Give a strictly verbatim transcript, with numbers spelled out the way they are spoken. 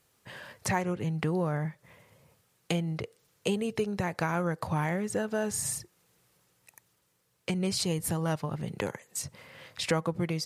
titled Endure. And anything that God requires of us initiates a level of endurance. Struggle produces